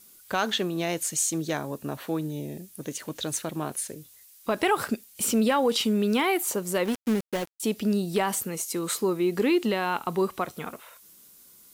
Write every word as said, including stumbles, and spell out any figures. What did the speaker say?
Как же меняется семья вот на фоне вот этих вот трансформаций? Во-первых, семья очень меняется в зависимости от степени ясности условий игры для обоих партнеров.